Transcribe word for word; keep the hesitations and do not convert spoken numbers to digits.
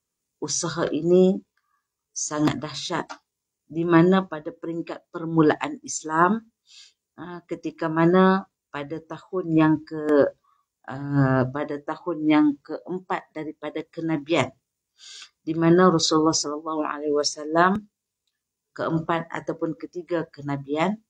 usaha ini sangat dahsyat, di mana pada peringkat permulaan Islam, ketika mana pada tahun yang ke uh, pada tahun yang keempat daripada kenabian, di mana Rasulullah sallallahu alaihi wasallam keempat ataupun ketiga kenabian,